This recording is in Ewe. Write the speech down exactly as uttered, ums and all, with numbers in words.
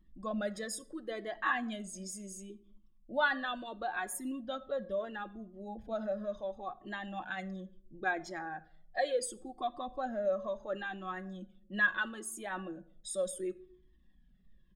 Gɔmedzesukudede anye zizizi, woana mɔ be asinudɔ kple dɔwɔna bubuwo ƒe hehexɔxɔ nanɔ anyi gbadzaa eye sukukɔkɔ ƒe hehexɔxɔ nanɔ anyi na ame sia ame sɔsɔe.